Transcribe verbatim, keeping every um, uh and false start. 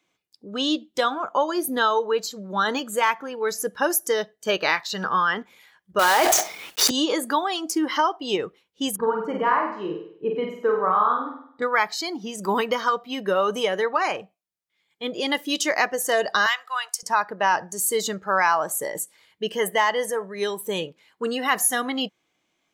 We don't always know which one exactly we're supposed to take action on, but he is going to help you. He's going to guide you. If it's the wrong direction, he's going to help you go the other way. And in a future episode, I'm going to talk about decision paralysis because that is a real thing. When you have so many